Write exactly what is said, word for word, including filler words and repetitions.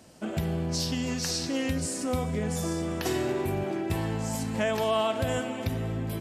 진실 속에서 세월은